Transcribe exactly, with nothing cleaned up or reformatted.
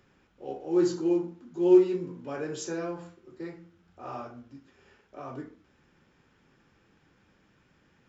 or always go go in by themselves. Okay, uh, uh,